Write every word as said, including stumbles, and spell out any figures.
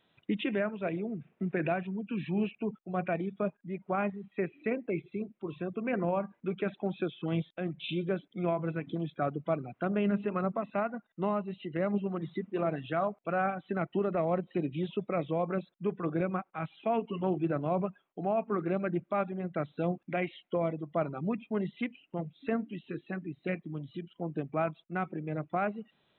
E tivemos aí um, um pedágio muito justo, uma tarifa de quase sessenta e cinco por cento menor do que as concessões antigas em obras aqui no estado do Paraná. Também na semana passada, nós estivemos no município de Laranjal para a assinatura da hora de serviço para as obras do programa Asfalto Novo Vida Nova, o maior programa de pavimentação da história do Paraná. Muitos municípios, são cento e sessenta e sete municípios contemplados na primeira fase,